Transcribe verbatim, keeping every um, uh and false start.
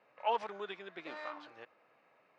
Alle vermoedingen in de beginfase. Nee.